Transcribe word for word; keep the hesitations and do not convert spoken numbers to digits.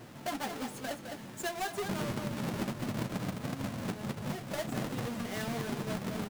So what's it called? That's an hour.